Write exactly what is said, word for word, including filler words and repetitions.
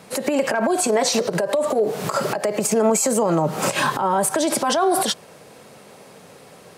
Приступили к работе и начали подготовку к отопительному сезону. Скажите, пожалуйста,